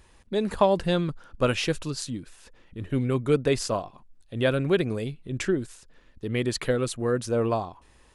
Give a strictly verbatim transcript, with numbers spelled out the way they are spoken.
Men called him but a shiftless youth, in whom no good they saw, and yet unwittingly, in truth, they made his careless words their law.